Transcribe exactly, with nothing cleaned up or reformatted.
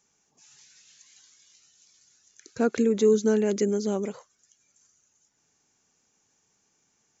как люди узнали о динозаврах